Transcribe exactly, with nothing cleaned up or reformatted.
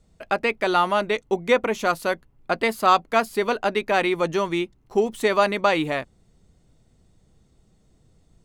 ਅਤੇ ਕਲਾਵਾਂ ਦੇ ਉੱਘੇ ਪ੍ਰਸ਼ਾਸਕ ਅਤੇ ਸਾਬਕਾ ਸਿਵਲ ਅਧਿਕਾਰੀ ਵਜੋਂ ਵੀ ਖੂਬ ਸੇਵਾ ਨਿਭਾਈ ਹੈ।